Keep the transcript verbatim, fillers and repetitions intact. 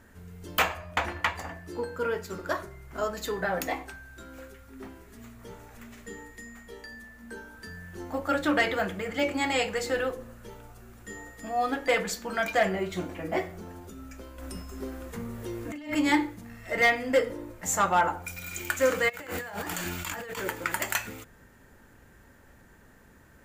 Cooker വെച്ച് കൊടുക്കുക. അതൊന്ന് ചൂടാവട്ടെ. കുക്കർ ചൂടായിട്ട് വന്നിട്ടുണ്ട്. ഇതിലേക്ക് ഞാൻ ഏകദേശം ഒരു മൂന്ന് ടേബിൾ സ്പൂണിനടുത്ത് എണ്ണ ഒഴിച്ചു കൊടുത്തിട്ടുണ്ട്. ഇതിലേക്ക് ഞാൻ രണ്ട് സവാള ചെറുതായിട്ട് അരിഞ്ഞതാണ് അത് ഇട്ട് കൊടുക്കുന്നുണ്ട്.